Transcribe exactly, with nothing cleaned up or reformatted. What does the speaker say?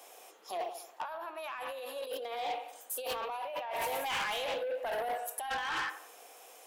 है। अब हमें आगे यही लिखना है कि हमारे राज्य में आए हुए पर्वत का नाम